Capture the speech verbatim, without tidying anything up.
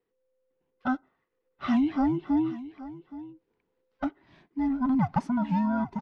あ、はいはいはいはいはいはい。あ、なるほど、なんかその辺は